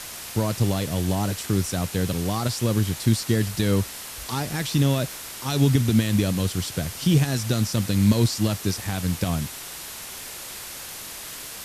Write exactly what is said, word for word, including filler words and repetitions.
brought to light a lot of truths out there that a lot of celebrities are too scared to do. I actually, you know what? I will give the man the utmost respect. He has done something most leftists haven't done.